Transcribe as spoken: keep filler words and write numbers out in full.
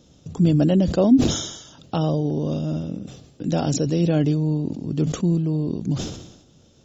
کومې مننه کوم او د ازادۍ راډیو د ټولو